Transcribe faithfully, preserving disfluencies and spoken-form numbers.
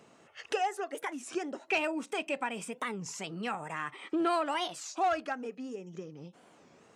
¿Qué es lo que está diciendo? Que usted, que parece tan señora, no lo es. Óigame bien, Irene.